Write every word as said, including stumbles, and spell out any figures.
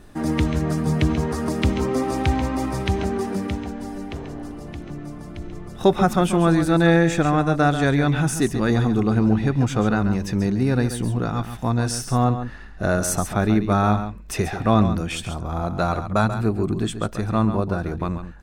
خب حتما شما عزیزان شنونده در جریان هستید. آقای حمدالله محب مشاور امنیت ملی رئیس جمهور افغانستان سفری به تهران داشته و در بعد ورودش به تهران با دریابان